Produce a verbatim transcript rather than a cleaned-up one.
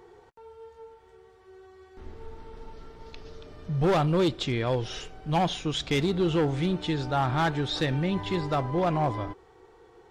Boa noite aos nossos queridos ouvintes da Rádio Sementes da Boa Nova.